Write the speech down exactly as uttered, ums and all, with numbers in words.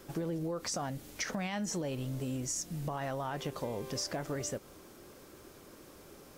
really works on translating these biological discoveries that